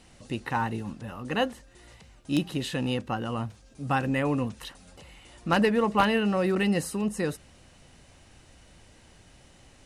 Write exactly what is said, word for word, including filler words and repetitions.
Pikarijum Beograd i kiša nije padala, bar ne unutra. Mada je bilo planirano jurenje sunca i